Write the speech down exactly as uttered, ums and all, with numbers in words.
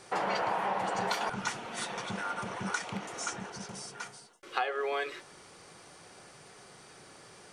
Hi everyone.